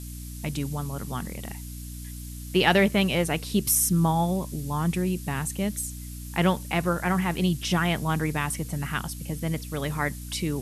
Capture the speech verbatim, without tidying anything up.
I do one load of laundry a day. The other thing is I keep small laundry baskets. I don't ever, I don't have any giant laundry baskets in the house because then it's really hard to